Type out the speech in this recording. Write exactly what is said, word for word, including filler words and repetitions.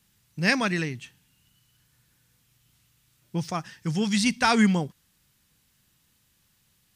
Né, Marileide? Vou falar, eu vou visitar o irmão.